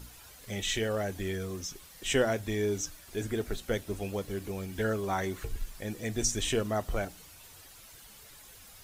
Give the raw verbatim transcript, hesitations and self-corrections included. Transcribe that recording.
and share ideas, share ideas, just get a perspective on what they're doing, their life, and, and just to share my platform.